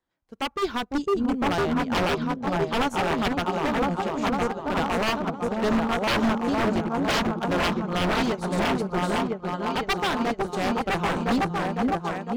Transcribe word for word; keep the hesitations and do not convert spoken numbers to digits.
Tetapi hati ingin melayani Allah, alasan hati mengucap syukur kepada Allah dan mengatakan hati menjadi benar adalah melalui Yesus Kristus. Apakah Anda percaya pada hal ini?